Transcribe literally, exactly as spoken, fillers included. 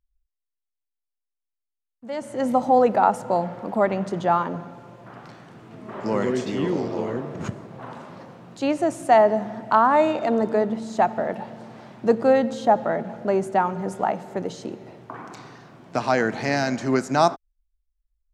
This is the Holy Gospel according to John. Glory, Glory to you, Lord. Jesus said, I am the good shepherd. The good shepherd lays down his life for the sheep. The hired hand who is not